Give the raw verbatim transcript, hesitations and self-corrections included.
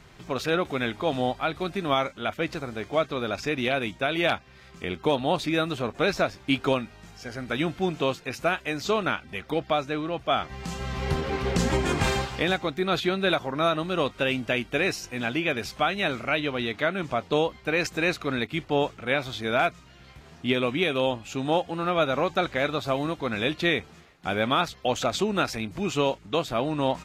por cero con el Como al continuar la fecha treinta y cuatro de la Serie A de Italia. El Como sigue dando sorpresas y con sesenta y un puntos está en zona de Copas de Europa. En la continuación de la jornada número treinta y tres en la Liga de España, el Rayo Vallecano empató tres tres con el equipo Real Sociedad y el Oviedo sumó una nueva derrota al caer dos a uno con el Elche. Además, Osasuna se impuso dos a uno